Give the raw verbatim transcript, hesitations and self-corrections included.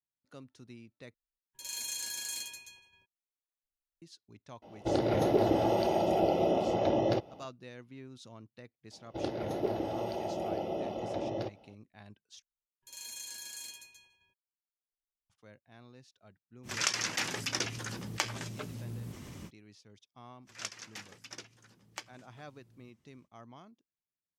Welcome to the Tech. We talk with about their views on tech disruption, how it is driving their decision making, and software analyst at Bloomberg, independent equity research arm at Bloomberg. And I have with me Tim Armand,